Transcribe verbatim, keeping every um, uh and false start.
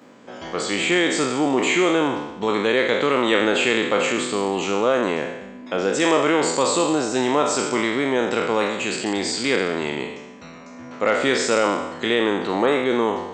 Посвящается двум ученым, благодаря которым я вначале почувствовал желание, а затем обрел способность заниматься полевыми антропологическими исследованиями. Профессорам Клементу Мейгану